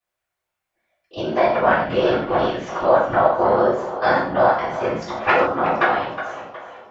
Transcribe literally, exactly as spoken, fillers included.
In that one game, he scored no goals, earned no assists, scored no points.